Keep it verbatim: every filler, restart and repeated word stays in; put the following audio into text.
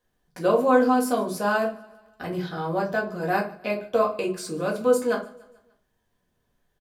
इतलो व्हड हो संवसार आनी हांव आतां घरांत एकटो एकसुरोच बसलां.